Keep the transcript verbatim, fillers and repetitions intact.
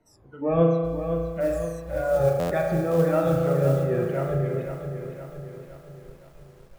The world's, world's best, uh, got to know in other geography, geography, geography.